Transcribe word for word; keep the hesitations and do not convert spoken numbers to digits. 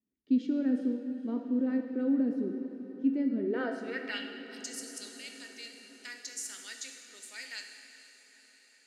किशोर आसूं वा पुराय प्रौढ आसूं, कितें घडलां आसूं येता हाचे सुचोवणे खातीर तांच्या सामाजीक प्रोफायलांत